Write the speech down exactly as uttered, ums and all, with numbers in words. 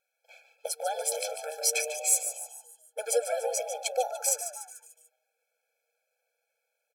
as well as little rose trees. There was a rose in each box.